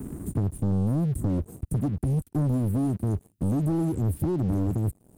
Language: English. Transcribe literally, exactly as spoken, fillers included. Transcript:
but you need to to get back into your vehicle legally and affordably with our